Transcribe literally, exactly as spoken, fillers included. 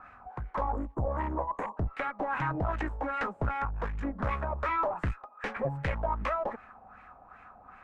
Corre, louco, que a guerra não descansa. De bloco a balas, respeita a bronca.